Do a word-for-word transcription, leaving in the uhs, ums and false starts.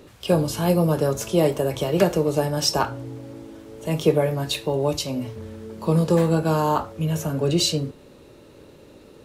今日も最後までお付き合いいただきありがとうございました。 Thank you very much for watching. この動画が皆さんご自身